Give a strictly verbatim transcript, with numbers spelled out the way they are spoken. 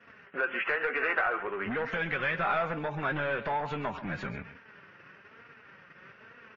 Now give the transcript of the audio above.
Sie stellen ja Geräte auf, oder wie? Wir stellen Geräte auf und machen eine Tages- und Nachtmessung.